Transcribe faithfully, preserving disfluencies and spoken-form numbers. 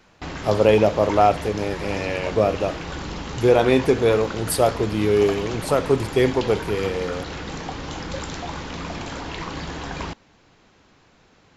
avrei da parlartene, eh, guarda, veramente per un sacco di, un sacco di tempo perché